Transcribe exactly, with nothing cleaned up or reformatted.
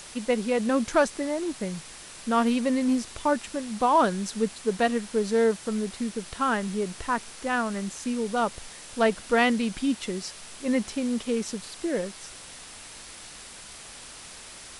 that he had no trust in anything, not even in his parchment bonds, which, the better to preserve from the tooth of time, he had packed down and sealed up, like brandy peaches, in a tin case of spirits.